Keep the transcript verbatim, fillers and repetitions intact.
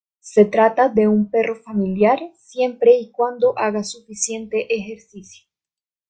Se trata de un perro familiar siempre y cuando haga suficiente ejercicio.